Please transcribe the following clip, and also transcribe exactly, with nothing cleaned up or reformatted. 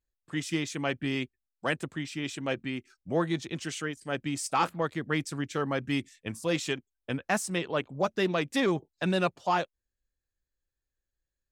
appreciation might be, rent appreciation might be, mortgage interest rates might be, stock market rates of return might be, inflation, and estimate like what they might do, and then apply